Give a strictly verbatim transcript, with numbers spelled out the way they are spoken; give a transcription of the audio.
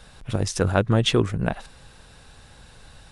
but I still had my children left.